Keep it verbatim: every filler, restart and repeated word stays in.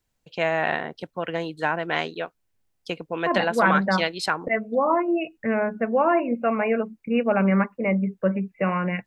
che, che può organizzare meglio, chi è che può mettere Vabbè, la sua macchina, guarda, diciamo. se vuoi, eh, se vuoi, insomma, io lo scrivo, la mia macchina è a disposizione.